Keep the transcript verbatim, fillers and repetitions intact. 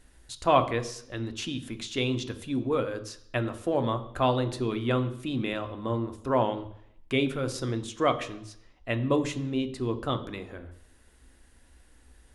Aristarchus and the chief exchanged a few words, and the former, calling to a young female among the throng, gave her some instructions, and motioned me to accompany her.